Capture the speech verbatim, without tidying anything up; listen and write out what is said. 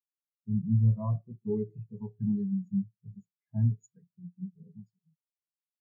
Im Inserat wird deutlich darauf hingewiesen, dass es keine Zweckbücher werden sollen.